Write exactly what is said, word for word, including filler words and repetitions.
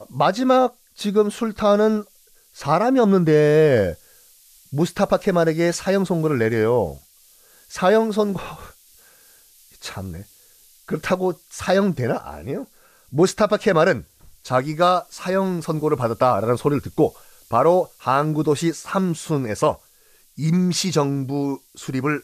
마지막 지금 술탄은 사람이 없는데 무스타파 케말에게 사형 선고를 내려요. 사형 선고 참네. 그렇다고 사형되나? 아니에요. 무스타파 케말은 자기가 사형 선고를 받았다라는 소리를 듣고 바로 항구 도시 삼순에서 임시정부 수립을